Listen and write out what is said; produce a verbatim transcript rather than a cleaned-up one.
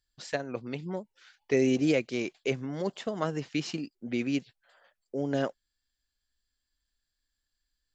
sean los mismos, te diría que es mucho más difícil vivir una